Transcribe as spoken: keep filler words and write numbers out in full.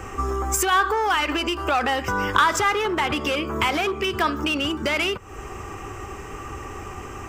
સ્વાકો આયુર્વેદિક products, Acharya Medicare L L P કંપનીની દરેક